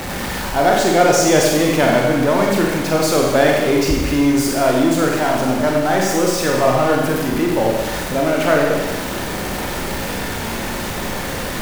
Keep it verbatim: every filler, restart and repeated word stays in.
I've actually got a C S V account. I've been going through Contoso Bank A T P's uh, user accounts, and I've got a nice list here of about one hundred fifty people that I'm going to try to